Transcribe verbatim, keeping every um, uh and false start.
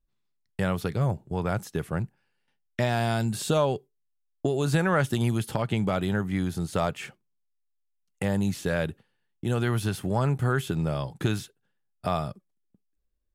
And I was like, oh, well, that's different. And so what was interesting, he was talking about interviews and such. And he said, you know, there was this one person, though, because uh,